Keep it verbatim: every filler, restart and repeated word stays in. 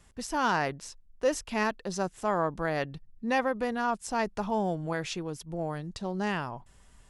Besides, this cat is a thoroughbred, never been outside the home where she was born till now.